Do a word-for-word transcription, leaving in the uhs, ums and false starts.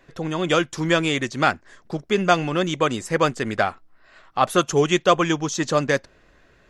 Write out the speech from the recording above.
대통령은 열두 명에 이르지만 국빈 방문은 이번이 세 번째입니다. 앞서 조지 더블유 부시 전 대통령